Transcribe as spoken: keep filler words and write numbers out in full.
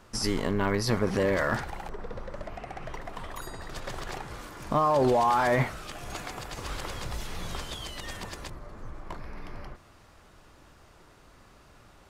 And now he's over there. Oh, why?